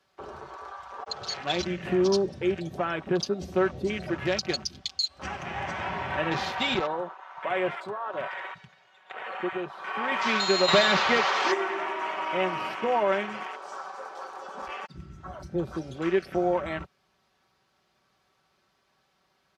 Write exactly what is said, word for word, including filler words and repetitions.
ninety-two eighty-five Pistons, thirteen for Jenkins. And a steal by Estrada. To the streaking to the basket and scoring. Pistons lead it four and